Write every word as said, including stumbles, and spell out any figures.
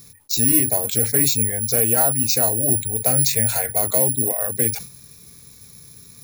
极易导致飞行员在压力下误读当前海拔高度而被